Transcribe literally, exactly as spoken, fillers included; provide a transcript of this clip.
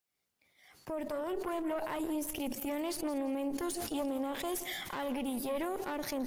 Por todo el pueblo hay inscripciones, monumentos y homenajes al guerrillero argentino.